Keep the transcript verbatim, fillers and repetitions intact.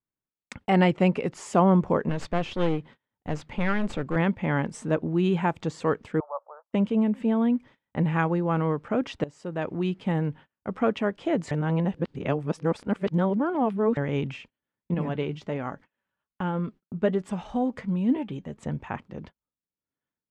And I think it's so important, especially as parents or grandparents, that we have to sort through what we're thinking and feeling and how we want to approach this so that we can approach our kids. And I'm going to be their age, you know, yeah. what age they are. Um, but it's a whole community that's impacted.